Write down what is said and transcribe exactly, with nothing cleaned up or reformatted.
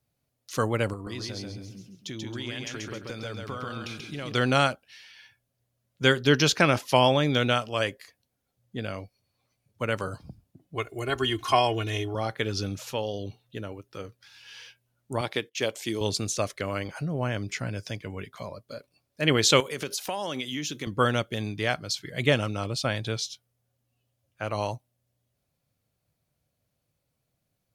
for whatever reason, do re-entry, but then they're burned. You know, they're not. They're they're just kind of falling. They're not like, you know, whatever, what whatever you call when a rocket is in full. You know, with the rocket jet fuels and stuff going. I don't know why I'm trying to think of what you call it, but anyway. So if it's falling, it usually can burn up in the atmosphere. Again, I'm not a scientist at all.